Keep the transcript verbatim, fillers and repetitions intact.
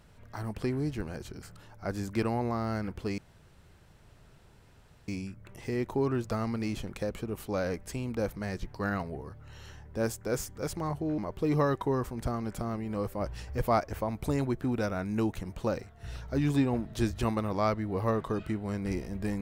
I don't play wager matches. I just get online and play headquarters, domination, capture the flag, team deathmatch, ground war. That's that's that's my whole. I play hardcore from time to time. You know, if I if I if I'm playing with people that I know can play. I usually don't just jump in a lobby with hardcore people and they and then